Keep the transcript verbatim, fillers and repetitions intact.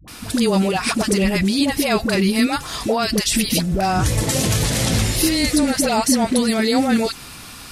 وملاحقة الإرهابيين في أوكارهم وتجفيفها. في تونس العاصمة انتظم اليوم المؤتمر